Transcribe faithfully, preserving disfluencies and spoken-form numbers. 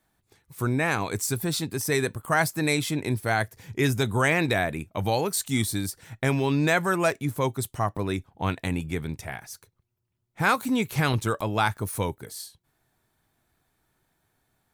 For now, it's sufficient to say that procrastination, in fact, is the granddaddy of all excuses and will never let you focus properly on any given task. How can you counter a lack of focus?